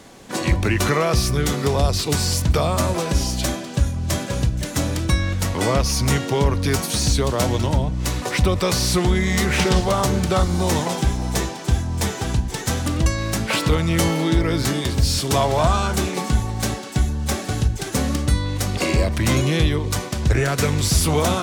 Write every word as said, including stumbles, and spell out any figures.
и прекрасных глаз усталость. Вас не портит все равно, что-то свыше вам дано, что не выразить словами. И я пьянею рядом с вами.